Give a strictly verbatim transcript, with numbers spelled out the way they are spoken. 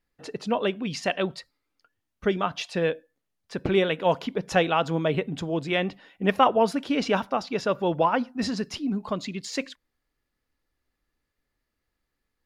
It's not like we set out pre-match to to play like, oh, keep it tight, lads, we may hit them towards the end. And if that was the case, you have to ask yourself, well, why? This is a team who conceded six